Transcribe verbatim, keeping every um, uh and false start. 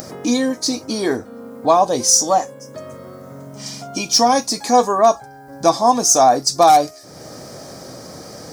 ear to ear while they slept. He tried to cover up the homicides by